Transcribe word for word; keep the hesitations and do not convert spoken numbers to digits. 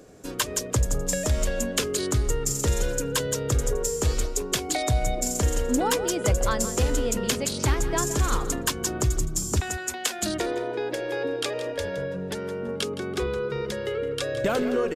More music on Zambian Music Chat dot com. Download